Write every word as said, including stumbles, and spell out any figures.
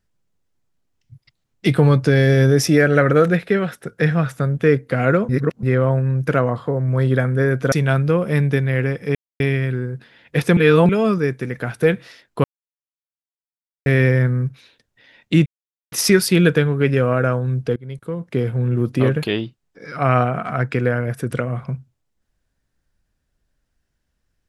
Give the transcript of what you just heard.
Y como te decía, la verdad es que bast- es bastante caro. Lleva un trabajo muy grande detrás, fascinando en tener eh, el, este modelo de Telecaster. con- em, y sí o sí le tengo que llevar a un técnico, que es un Ok. luthier, a, a que le haga este trabajo.